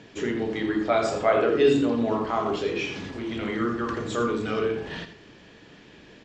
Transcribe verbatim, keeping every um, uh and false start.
Tree will be reclassified. There is no more conversation. We, you know, your, your concern is noted.